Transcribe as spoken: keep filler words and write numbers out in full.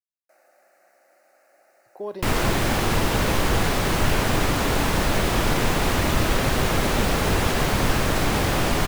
According